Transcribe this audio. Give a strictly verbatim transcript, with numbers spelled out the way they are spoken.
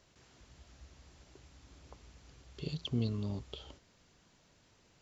пять минут